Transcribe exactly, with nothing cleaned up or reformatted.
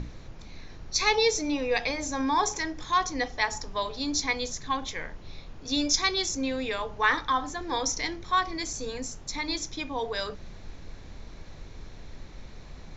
Chinese New Year is the most important festival in Chinese culture. In Chinese New Year, one of the most important things Chinese people will